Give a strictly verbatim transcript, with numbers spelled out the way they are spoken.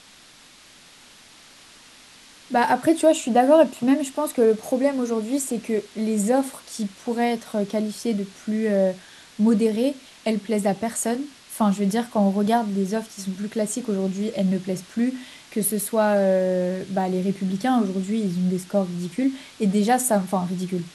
Bah après, tu vois, je suis d'accord. Et puis même, je pense que le problème aujourd'hui, c'est que les offres qui pourraient être qualifiées de plus euh, modérées, elles plaisent à personne. Enfin, je veux dire, quand on regarde les offres qui sont plus classiques aujourd'hui, elles ne plaisent plus. Que ce soit euh, bah, les Républicains, aujourd'hui, ils ont des scores ridicules. Et déjà, ça, enfin, ridicule.